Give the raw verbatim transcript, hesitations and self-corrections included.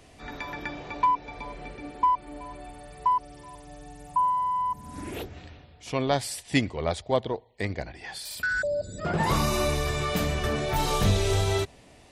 Son las cinco, las cuatro en Canarias.